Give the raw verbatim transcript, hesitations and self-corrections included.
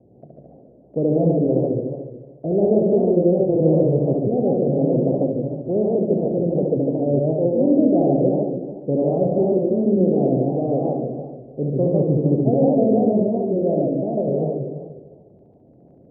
Por ejemplo, en la nacionalidad de los desgraciados puede que no tenga documentado una medalla, pero hace una ilegalidad. Entonces, si se puede tener una ilegalidad,